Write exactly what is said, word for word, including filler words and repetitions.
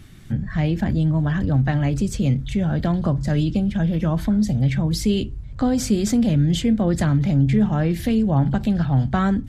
喺發現奧密克戎病例之前，珠海當局就已經採取咗封城嘅措施。該市星期五宣布暫停珠海飛往北京嘅航班，